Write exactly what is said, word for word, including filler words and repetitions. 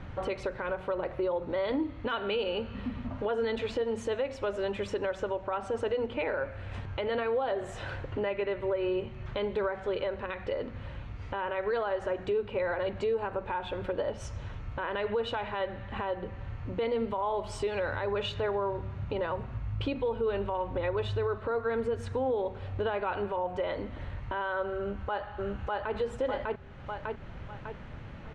Politics are kind of for like the old men, not me. Wasn't interested in civics, wasn't interested in our civil process. I didn't care. And then I was negatively and directly impacted. Uh, and I realized I do care and I do have a passion for this. Uh, and I wish I had had been involved sooner. I wish there were, you know, people who involved me. I wish there were programs at school that I got involved in. Um, but but I just didn't. I, but I, I,